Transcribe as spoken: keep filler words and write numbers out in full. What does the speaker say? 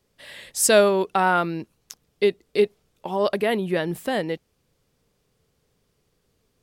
So um, it it all again 缘分. It